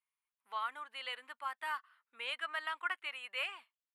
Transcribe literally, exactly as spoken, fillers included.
வானூர்தியில இருந்து பார்த்தா மேகமெல்லாம் கூட தெரியுதே.